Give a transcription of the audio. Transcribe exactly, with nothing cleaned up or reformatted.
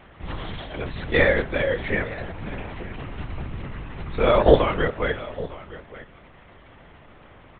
I'm scared there, Jim. So hold on real quick. Hold on real quick.